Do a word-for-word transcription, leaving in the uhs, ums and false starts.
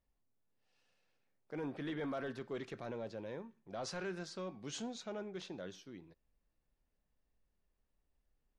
그는 빌립의 말을 듣고 이렇게 반응하잖아요. 나사렛에서 무슨 선한 것이 날 수 있는?